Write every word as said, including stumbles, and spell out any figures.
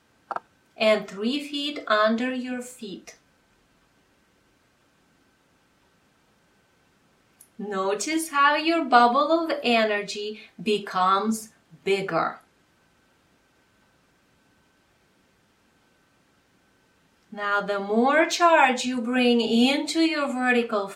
and three feet under your feet. Notice how your bubble of energy becomes bigger. Now, the more charge you bring into your vertical